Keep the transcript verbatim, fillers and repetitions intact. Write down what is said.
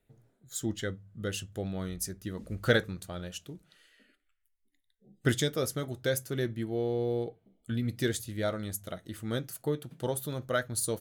в случая беше по-моя инициатива, конкретно това нещо. Причината да сме го тествали е било лимитиращи вярвания страх. И в момента, в който просто направихме софт